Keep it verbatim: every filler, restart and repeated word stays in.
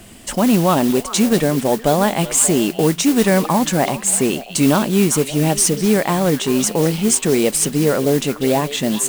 twenty-one with Juvederm Volbella X C or Juvederm Ultra X C. Do not use if you have severe allergies or a history of severe allergic reactions.